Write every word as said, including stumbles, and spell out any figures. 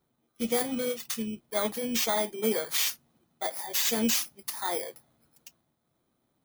He then moved to Belgian side Lierse, but has since retired.